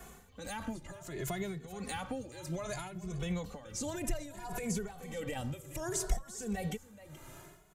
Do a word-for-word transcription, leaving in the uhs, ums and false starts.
An apple is perfect. If I get a golden apple, it's one of the items of the bingo card. So let me tell you how things are about to go down. The first person that gets